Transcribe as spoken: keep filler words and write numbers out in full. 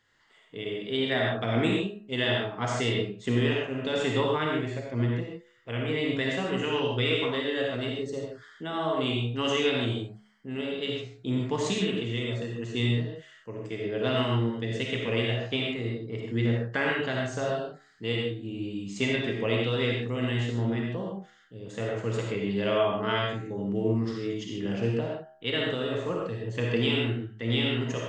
Eh, era, para mí, era hace, si me hubieras preguntado hace dos años exactamente, para mí era impensable. Yo veía cuando él era candidato y decía, no, ni, no llega ni, no, es imposible que llegue a ser presidente, porque de verdad no, no pensé que por ahí la gente estuviera tan cansada de él, y siendo que por ahí todavía el PRO en ese momento, eh, o sea, las fuerzas que lideraba Macri con Bullrich y Larreta, eran todavía fuertes, o sea, tenían, tenían mucho